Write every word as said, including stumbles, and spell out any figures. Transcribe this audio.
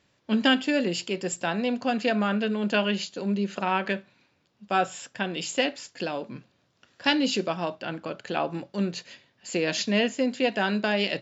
Und natürlich geht es dann im Konfirmandenunterricht um die Frage, was kann ich selbst glauben? Kann ich überhaupt an Gott glauben? Und sehr schnell sind wir dann bei